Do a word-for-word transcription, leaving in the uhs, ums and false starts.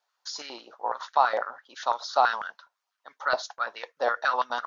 sea or a fire, he fell silent, impressed by the, their elemental